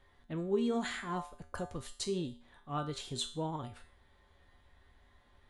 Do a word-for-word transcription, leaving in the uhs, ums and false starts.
and we'll have a cup of tea, added his wife.